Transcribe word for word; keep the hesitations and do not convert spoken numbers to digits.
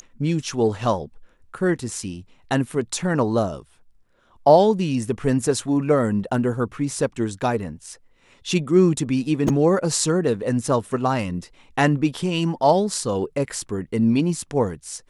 mutual help, courtesy, and fraternal love. All these the Princess Wu learned under her preceptor's guidance. She grew to be even more assertive and self-reliant, and became also expert in many sports,